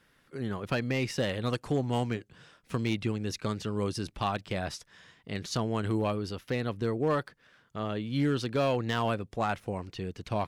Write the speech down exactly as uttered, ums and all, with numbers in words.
you know, if I may say, another cool moment for me doing this Guns N' Roses podcast, and someone who I was a fan of their work uh, years ago, now I have a platform to to talk